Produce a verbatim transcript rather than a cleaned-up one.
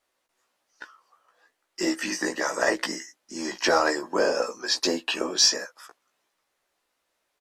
If you think I like it, you jolly well mistake yourself.